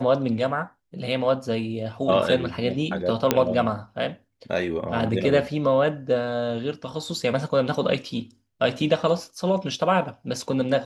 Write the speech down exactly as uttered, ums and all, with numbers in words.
مواد من جامعه، اللي هي مواد زي حقوق اه، انسان والحاجات دي الحاجات تعتبر مواد اه. جامعه، فاهم. ايوه اه، بعد كده عندنا. في مواد آه، غير تخصص، يعني مثلا كنا بناخد اي تي. اي تي ده خلاص اتصالات مش تبعنا، بس كنا بناخد